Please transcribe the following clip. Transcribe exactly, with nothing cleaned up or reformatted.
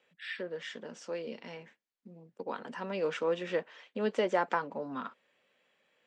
是的，是的，所以哎，嗯，不管了，他们有时候就是因为在家办公嘛。